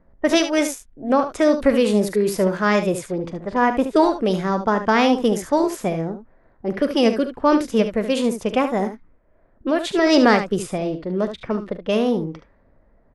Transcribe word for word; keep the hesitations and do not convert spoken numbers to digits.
But it was not till provisions grew so high this winter that I bethought me how by buying things wholesale, and cooking a good quantity of provisions together, much money might be saved and much comfort gained.